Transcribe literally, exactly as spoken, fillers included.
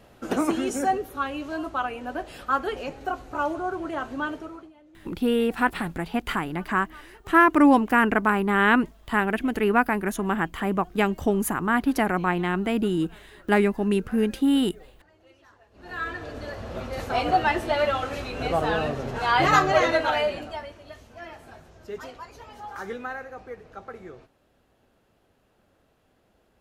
Season five എന്ന് പറയുന്നത് അത് എത്ര പ്രൗഡോട് കൂടി അഭിമാനത്തോടു കൂടിที่พาดผ่านประเทศไทยนะคะภาพรวมการระบายน้ำทางรัฐมนตรีว่าการกระทรวงมหาดไทยบอกยังคงสามารถที่จะระบายน้ำได้ดีเรายังคงมีพื้นที่